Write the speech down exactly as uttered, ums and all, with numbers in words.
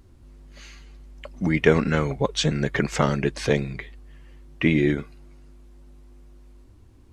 We don't know what's in the confounded thing, do you?